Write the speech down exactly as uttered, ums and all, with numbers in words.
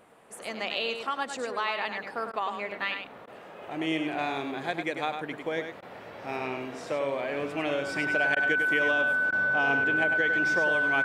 In the eighth, how much you relied on your curveball here tonight? I mean, um, I had to get hot pretty quick. Um, so it was one of those things that I had good feel of. Um, didn't have great control over my